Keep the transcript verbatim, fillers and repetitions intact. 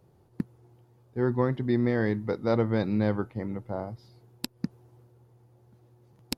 They were going to be married, but that event never came to pass.